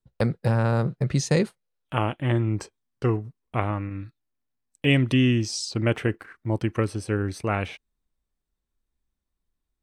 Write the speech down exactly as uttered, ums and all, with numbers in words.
M, uh, M P save. Uh, and the um, A M D symmetric multiprocessor slash